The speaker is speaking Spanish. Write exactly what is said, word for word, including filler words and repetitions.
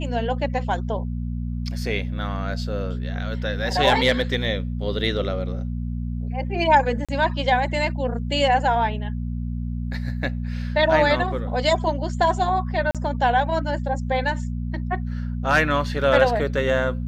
y no en lo que te faltó. Sí, no, eso ya, eso ya a mí ya me tiene podrido, la verdad. Sí, encima aquí ya me tiene curtida esa vaina. Pero Ay, bueno, no, pero... oye, fue un gustazo que nos contáramos nuestras penas. Ay, no, sí, la pero verdad bueno. es que ahorita ya